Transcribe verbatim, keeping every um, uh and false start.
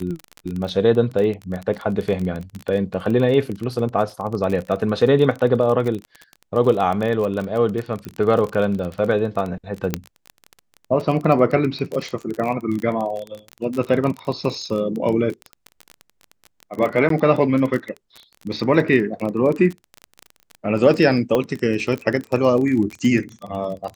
المشاريع ده انت ايه محتاج حد فاهم يعني. انت انت خلينا ايه في الفلوس اللي انت عايز تحافظ عليها بتاعت المشاريع دي، محتاجه بقى راجل رجل اعمال ولا مقاول بيفهم في التجاره والكلام ده، فابعد انت عن الحته دي. خلاص أنا ممكن ابقى اكلم سيف اشرف اللي كان معانا في الجامعه، الواد ده تقريبا تخصص آه، مقاولات، ابقى اكلمه كده اخد منه فكره. بس بقول لك ايه، احنا دلوقتي انا دلوقتي يعني انت قلت ك- شويه حاجات حلوه قوي وكتير، انا